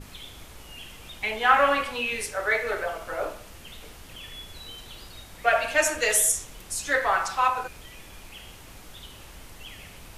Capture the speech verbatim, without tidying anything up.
And not only can you use a regular Velcro, but because of this strip on top of